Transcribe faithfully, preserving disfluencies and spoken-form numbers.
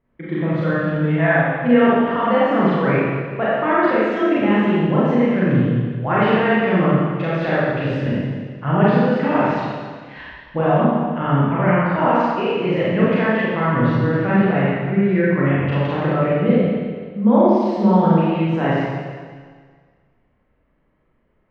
The concerns you may have. You know, uh, that sounds great, but farmers might still be asking, what's in it for me? Why should I become a Jumpstart participant? How much does this cost? Well, um, around cost, it is at no charge to farmers. We're funded by a three year grant, which I'll talk about in a minute. Most small and medium sized